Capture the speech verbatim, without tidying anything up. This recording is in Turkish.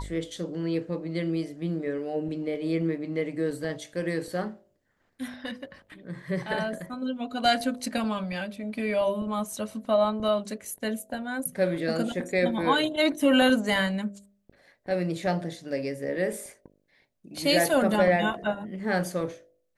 alışveriş çılgınlığı yapabilir miyiz bilmiyorum. on binleri yirmi binleri gözden çıkarıyorsan. Ee, sanırım o kadar çok çıkamam ya. Çünkü yol masrafı falan da olacak ister istemez. Tabii O canım, kadar şaka çıkamam. Ama yapıyorum. yine bir turlarız yani. Tabii Nişantaşı'nda gezeriz. Şey Güzel soracağım kafeler. ya. Ha, sor.